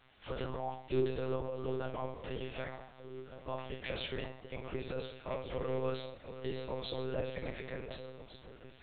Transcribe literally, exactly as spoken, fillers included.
Interest rate increases, house borrowers is also less significant.